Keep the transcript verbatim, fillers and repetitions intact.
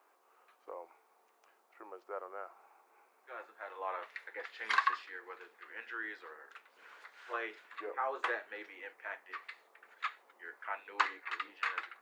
So, pretty much that on that. You guys have had a lot of, I guess, changes this year, whether through injuries or play. Yep. How has that maybe impacted your continuity, cohesion as a